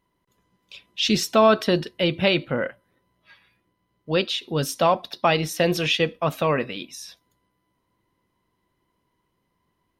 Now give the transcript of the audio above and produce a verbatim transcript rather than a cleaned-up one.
She started a paper, which was stopped by the censorship authorities.